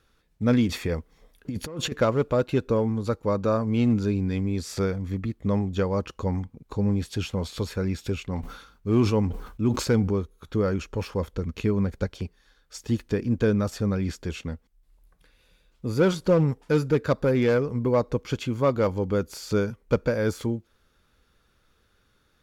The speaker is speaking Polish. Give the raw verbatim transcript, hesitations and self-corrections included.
na Litwie. I co ciekawe, partię tą zakłada między innymi z wybitną działaczką komunistyczną, socjalistyczną Różą Luksemburg, która już poszła w ten kierunek taki stricte internacjonalistyczny. Zresztą S D K P R była to przeciwwaga wobec P P S u.